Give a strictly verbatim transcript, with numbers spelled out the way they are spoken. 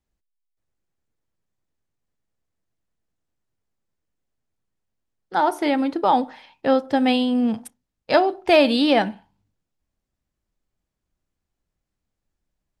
Nossa, seria muito bom. Eu também. Eu teria.